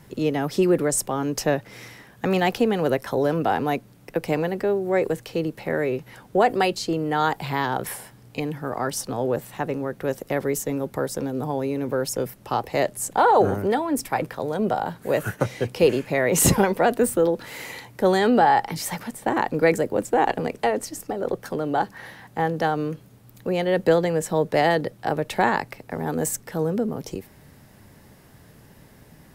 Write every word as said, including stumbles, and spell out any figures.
you know, he would respond to, I mean, I came in with a kalimba. I'm like, okay, I'm going to go right with Katy Perry. What might she not have in her arsenal with having worked with every single person in the whole universe of pop hits? Oh, right. No one's tried kalimba with Katy Perry. So I brought this little kalimba, and she's like, what's that? And Greg's like, what's that? I'm like, oh, it's just my little kalimba. And um, we ended up building this whole bed of a track around this kalimba motif.